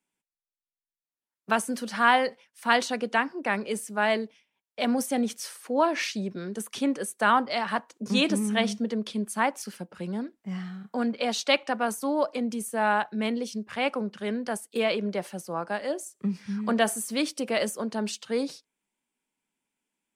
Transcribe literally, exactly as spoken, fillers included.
Was ein total falscher Gedankengang ist, weil er muss ja nichts vorschieben. Das Kind ist da und er hat mhm. jedes Recht, mit dem Kind Zeit zu verbringen. Ja. Und er steckt aber so in dieser männlichen Prägung drin, dass er eben der Versorger ist mhm. und dass es wichtiger ist, unterm Strich,